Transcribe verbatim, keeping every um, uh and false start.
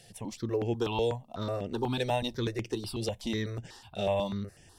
co už tu dlouho bylo, nebo minimálně ty lidi, kteří jsou zatím, um,